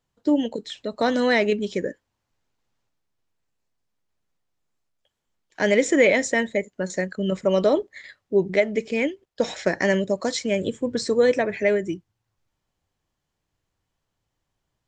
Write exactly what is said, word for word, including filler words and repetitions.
وما كنتش متوقعه ان هو يعجبني كده. انا لسه ضايقاه السنه اللي فاتت مثلا، كنا في رمضان وبجد كان تحفه. انا متوقعتش إن يعني ايه فول بالسجق يطلع بالحلاوه دي.